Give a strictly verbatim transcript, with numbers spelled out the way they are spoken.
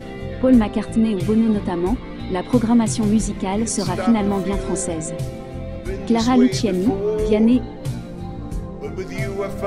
Paul McCartney ou Bono notamment, la programmation musicale sera finalement bien française. Clara Luciani, Vianney.